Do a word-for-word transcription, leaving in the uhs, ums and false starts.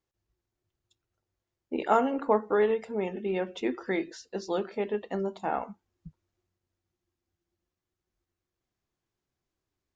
The unincorporated community of Two Creeks is located in the town.